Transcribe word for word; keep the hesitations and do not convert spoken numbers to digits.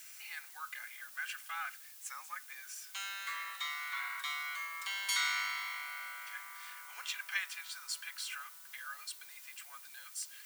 And workout here. Measure five. Sounds like this. Okay. I want you to pay attention to those pick stroke arrows beneath each one of the notes.